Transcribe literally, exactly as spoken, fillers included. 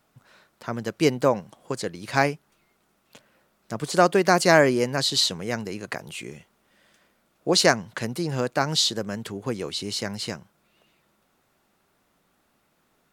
他们的变动或者离开。那不知道对大家而言，那是什么样的一个感觉？我想肯定和当时的门徒会有些相像。